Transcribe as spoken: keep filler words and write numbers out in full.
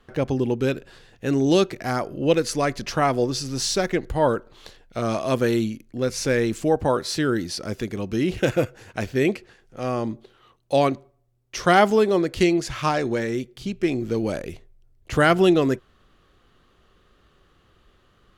up a little bit and look at what it's like to travel. This is the second part uh, of a, let's say, four-part series, I think it'll be, I think, um, on traveling on the King's Highway, keeping the way. Traveling on the